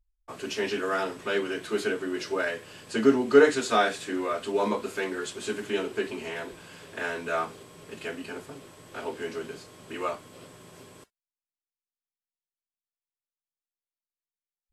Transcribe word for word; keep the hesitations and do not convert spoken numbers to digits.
to change it around and play with it, twist it every which way. It's a good good exercise to uh, to warm up the fingers, specifically on the picking hand, and uh, it can be kind of fun. I hope you enjoyed this. Be well.